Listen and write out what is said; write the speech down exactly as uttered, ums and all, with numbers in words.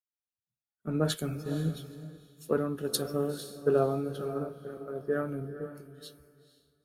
Ambas canciones fueron rechazadas de la banda sonora pero aparecieron en Picnics.